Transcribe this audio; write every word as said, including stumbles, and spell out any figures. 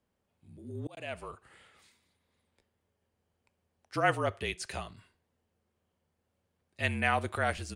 whatever. Driver updates come. And now the crashes